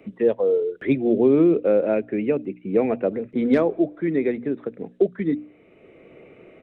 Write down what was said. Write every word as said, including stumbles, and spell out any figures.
critères euh, rigoureux euh, à accueillir des clients à table. Il n'y a aucune égalité de traitement, aucune